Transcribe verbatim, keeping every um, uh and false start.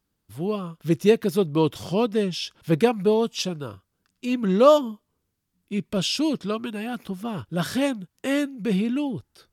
שבוע, ותהיה כזאת בעוד חודש, וגם בעוד שנה. אם לא, היא פשוט לא מניה טובה. לכן אין בהילות.